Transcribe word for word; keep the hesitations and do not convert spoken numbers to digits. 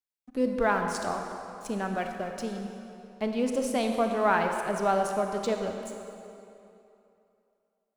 Good brown stock, see number thirteen, and use the same for the rice as well as for the giblets.